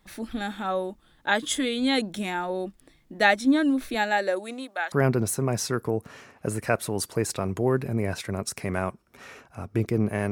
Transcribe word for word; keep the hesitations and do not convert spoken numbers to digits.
Around in a semicircle as the capsule was placed on board and the astronauts came out. Uh, Binkin and